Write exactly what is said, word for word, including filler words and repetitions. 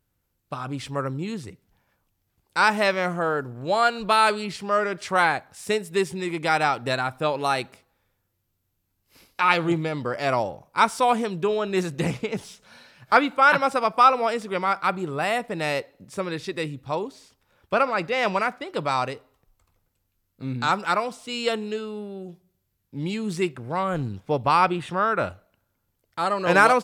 Bobby Shmurda music. I haven't heard one Bobby Shmurda track since this nigga got out that I felt like I remember at all. I saw him doing this dance. I be finding myself, I follow him on Instagram, I, I be laughing at some of the shit that he posts. But I'm like, damn, when I think about it, mm-hmm. I'm, I don't see a new music run for Bobby Shmurda. I don't know. And why. I don't